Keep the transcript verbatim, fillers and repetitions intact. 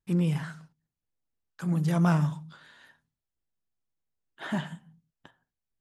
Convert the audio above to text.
Venía como un llamado.